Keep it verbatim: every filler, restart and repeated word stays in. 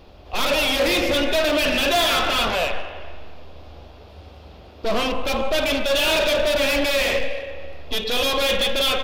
अगर यही संकट हमें नजर आता है तो हम कब तक इंतजार करते रहेंगे कि चलो भाई जितना